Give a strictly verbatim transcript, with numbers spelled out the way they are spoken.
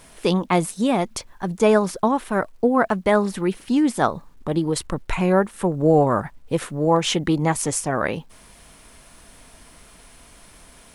thing as yet of Dale's offer or of Bell's refusal, but he was prepared for war, if war should be necessary.